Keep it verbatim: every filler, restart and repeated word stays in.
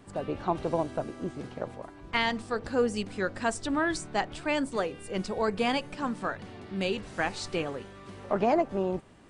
It's got to be comfortable and it's got to be easy to care for. And for Cozy Pure customers, that translates into organic comfort, made fresh daily. Organic means